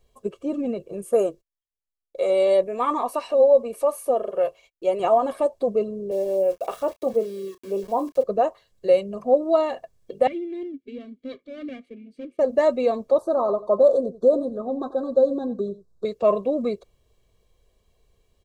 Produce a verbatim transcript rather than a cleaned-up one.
بكتير من الإنسان. آه، بمعنى أصح هو بيفسر، يعني أو أنا خدته بال أخدته بال... بالمنطق ده، لأن هو دايما بينت... طالع في المسلسل ده بينتصر على قبائل الجان اللي هم كانوا دايما بي... بيطاردوه بيط...